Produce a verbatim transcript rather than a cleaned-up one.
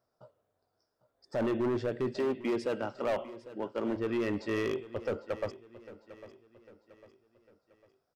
स्थानिक गुन्हे शाखेचे पी एस आय ढाकराव व कर्मचारी यांचे पथक तपास